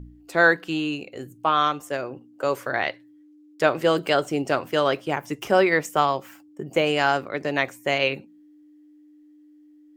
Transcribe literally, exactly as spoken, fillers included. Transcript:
turkey is bomb, so go for it. Don't feel guilty and don't feel like you have to kill yourself the day of or the next day.